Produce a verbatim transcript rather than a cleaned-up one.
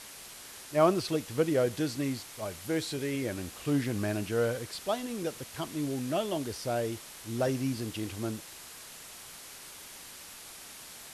Now, in this leaked video, Disney's Diversity and Inclusion Manager explaining that the company will no longer say, ladies and gentlemen,